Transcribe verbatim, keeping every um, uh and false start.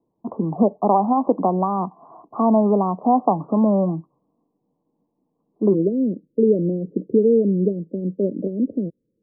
ถึงหกร้อยห้าสิบดอลลาร์ภายในเวลาแค่สองชั่วโมงหรือว่าเปลี่ยนมาคิดพิเรนอย่างการเปิดร้านขาย